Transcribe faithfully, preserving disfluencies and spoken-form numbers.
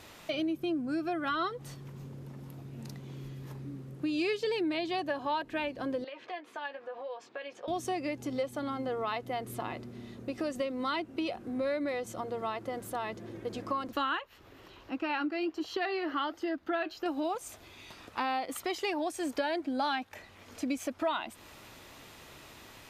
Anything move around? We usually measure the heart rate on the left-hand side of the horse, but it's also good to listen on the right-hand side because there might be murmurs on the right-hand side that you can't. Five. Okay, I'm going to show you how to approach the horse. Uh, especially horses don't like to be surprised.